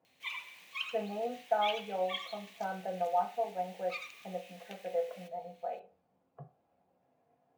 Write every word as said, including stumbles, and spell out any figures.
The name Dao You comes from the Nahuatl language and is interpreted in many ways.